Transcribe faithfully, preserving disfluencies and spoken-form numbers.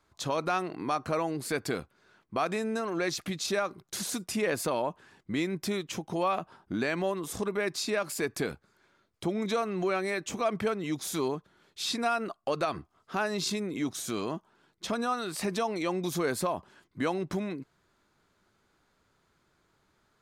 저당 마카롱 세트, 맛있는 레시피 치약 투스티에서 민트 초코와 레몬 소르베 치약 세트, 동전 모양의 초간편 육수 신한 어담 한신 육수, 천연 세정 연구소에서 명품